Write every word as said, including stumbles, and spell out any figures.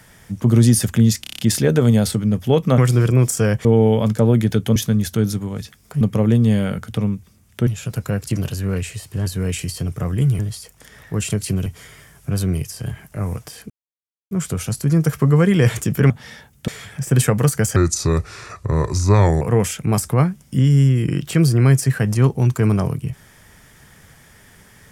погрузиться в клинические исследования, особенно плотно, можно вернуться, то онкология это точно не стоит забывать. Конечно. Направление, которым... Конечно, такая активно развивающаяся, развивающаяся направление, очень активно, разумеется. Вот. Ну что ж, о студентах поговорили, теперь следующий вопрос касается э, ЗАО РОШ Москва и чем занимается их отдел онкоиммунологии.